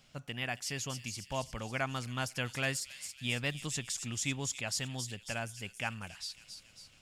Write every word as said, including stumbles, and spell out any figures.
a tener acceso anticipado a programas, masterclass y eventos exclusivos que hacemos detrás de cámaras.